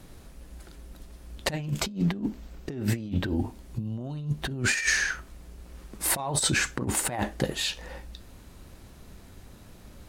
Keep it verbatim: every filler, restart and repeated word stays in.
tem tido havido muitos falsos profetas